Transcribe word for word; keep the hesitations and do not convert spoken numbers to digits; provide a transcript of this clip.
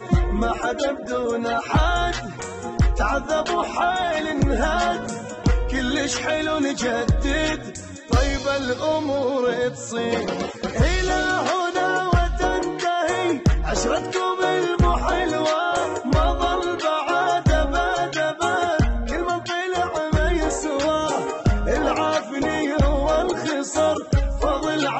ما حدا بدون حد تعذب وحيل انهد، كلش حلو نجدد طيب الامور تصير. الى هنا وتنتهي عشرتكم المحلوه، ما ظل بعد ابد ابد كل ما طلع ما يسوى. العافني هو الخسر فضل